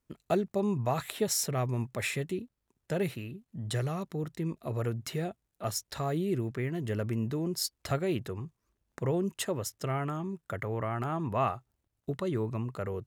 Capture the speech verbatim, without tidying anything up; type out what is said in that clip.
अल्पं बाह्यस्रावं पश्यति तर्हि जलापूर्तिम् अवरुद्ध्य अस्थायीरूपेण जलबिन्दून् स्थगयितुं प्रोञ्छवस्त्राणां कटोराणां वा उपयोगं करोतु।